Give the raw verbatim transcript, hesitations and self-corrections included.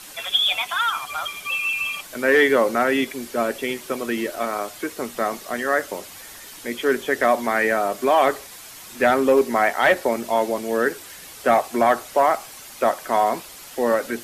And there you go. Now you can uh, change some of the uh, system sounds on your iPhone. Make sure to check out my uh, blog. Download my iPhone, all one word, dot blogspot dot com for this